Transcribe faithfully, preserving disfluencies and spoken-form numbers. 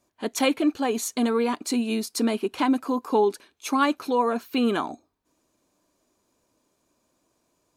had taken place in a reactor used to make a chemical called trichlorophenol.